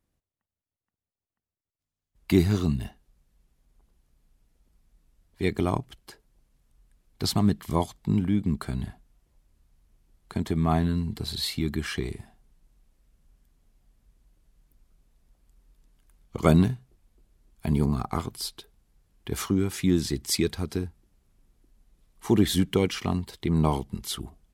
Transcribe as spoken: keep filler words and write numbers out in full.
Gehirne. Wer glaubt, dass man mit Worten lügen könne, könnte meinen, dass es hier geschehe. Rönne, ein junger Arzt, der früher viel seziert hatte, fuhr durch Süddeutschland dem Norden zu.